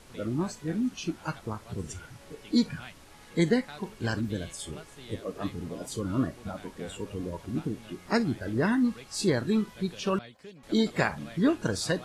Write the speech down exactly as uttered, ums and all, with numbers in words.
dai nostri amici a quattro zampe, i cani. Ed ecco la rivelazione, e poi tanto rivelazione non è, dato che è sotto gli occhi di tutti, agli italiani si è rimpicciolito. I cani, gli oltre sette